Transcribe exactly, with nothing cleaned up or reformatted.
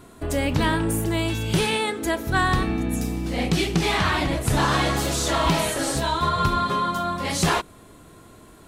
Der Glanz nicht hinterfragt, wer gibt mir eine zweite Chance?